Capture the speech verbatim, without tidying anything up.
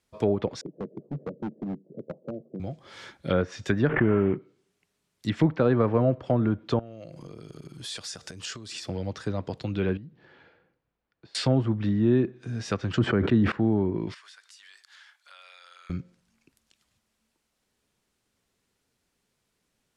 rapport au temps. C'est important en ce moment. Euh, C'est-à-dire que il faut que tu arrives à vraiment prendre le temps euh, sur certaines choses qui sont vraiment très importantes de la vie, sans oublier euh, certaines choses sur lesquelles il faut, faut s'activer. Euh,